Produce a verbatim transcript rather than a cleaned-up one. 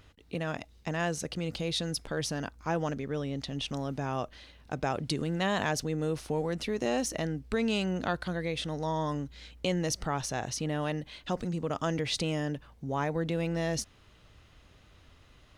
you know, and as a communications person, I want to be really intentional about about doing that as we move forward through this and bringing our congregation along in this process, you know, and helping people to understand why we're doing this.